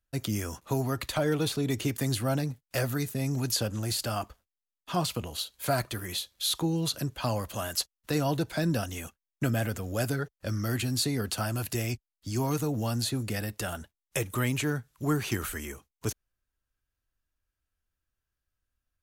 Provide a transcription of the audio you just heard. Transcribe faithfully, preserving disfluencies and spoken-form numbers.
like you, who work tirelessly to keep things running, everything would suddenly stop. Hospitals, factories, schools, and power plants, they all depend on you. No matter the weather, emergency, or time of day, you're the ones who get it done. At Grainger, we're here for you.